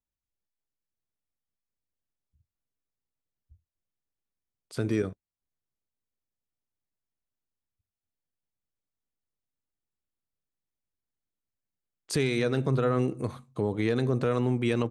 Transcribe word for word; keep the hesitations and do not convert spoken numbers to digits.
Sentido. Sí, ya no encontraron, ugh, como que ya no encontraron un villano